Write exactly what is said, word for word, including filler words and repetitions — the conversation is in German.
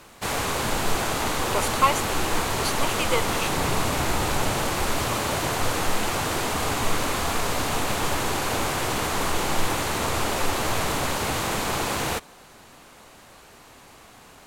Das Preisniveau ist nicht identisch.